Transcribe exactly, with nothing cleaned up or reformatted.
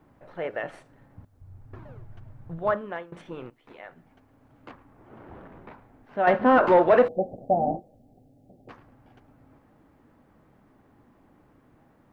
play this. one nineteen p m So I thought, well, what if this falls?